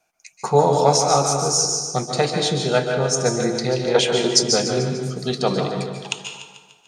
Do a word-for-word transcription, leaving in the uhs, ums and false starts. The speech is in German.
Korps-Roßarztes und technischen Direktors der Militär-Lehrschule zu Berlin, Friedrich Dominik.